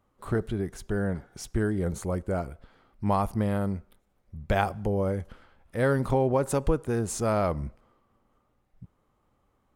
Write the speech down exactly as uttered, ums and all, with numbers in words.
cryptid experience, experience like that. Mothman, Bat Boy. Aaron Cole, what's up with this um,